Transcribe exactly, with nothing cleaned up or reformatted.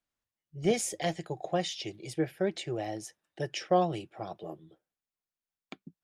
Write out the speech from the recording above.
This ethical question is referred to as the trolley problem.